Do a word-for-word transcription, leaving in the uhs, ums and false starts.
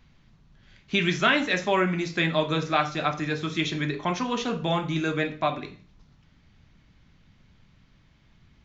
He resigns as foreign minister in August last year after his association with a controversial bond dealer went public.